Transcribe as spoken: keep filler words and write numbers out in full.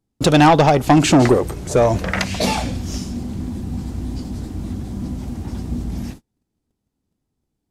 of an aldehyde functional group. So